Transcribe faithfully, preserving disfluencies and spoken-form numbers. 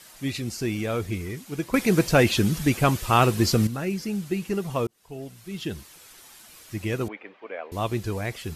Mission C E O here with a quick invitation to become part of this amazing beacon of hope called Vision. Together we can put our love into action